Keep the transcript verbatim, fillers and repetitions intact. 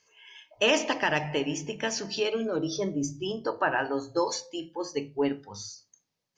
Esta característica sugiere un origen distinto para los dos tipos de cuerpos.